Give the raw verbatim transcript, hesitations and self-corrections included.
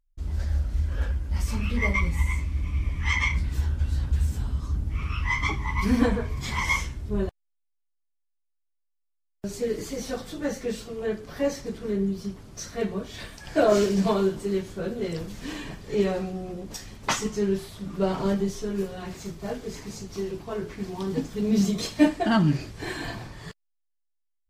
La zombie d'Agnès. Voilà. C'est surtout parce que je trouverais presque toute la musique très moche dans le téléphone. Et, et euh, c'était bah, un des seuls acceptables parce que c'était, je crois, le plus loin d'être une musique. Ah.